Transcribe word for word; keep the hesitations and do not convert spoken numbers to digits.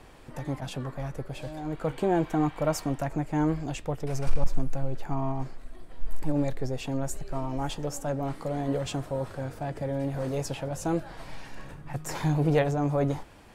technikásabbak a játékosok. Amikor kimentem, akkor azt mondták nekem, a sportigazgató azt mondta, hogy ha jó mérkőzéseim lesznek a másodosztályban, akkor olyan gyorsan fogok felkerülni, hogy észre se veszem. Hát úgy érzem, hogy